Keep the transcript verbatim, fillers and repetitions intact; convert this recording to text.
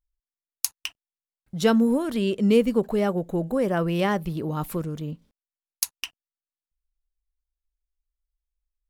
Jamhuri nĩ thigũkũ ya gũkũngũĩra wĩyathi wa bũrũri.